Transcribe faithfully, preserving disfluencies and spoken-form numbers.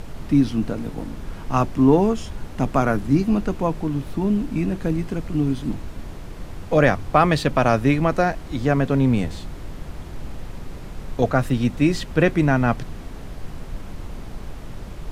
χτίζουν τα λεγόμενα. Απλώς τα παραδείγματα που ακολουθούν είναι καλύτερα από τον ορισμό. Ωραία, πάμε σε παραδείγματα για μετωνυμίες. Ο καθηγητής πρέπει να αναπτύξει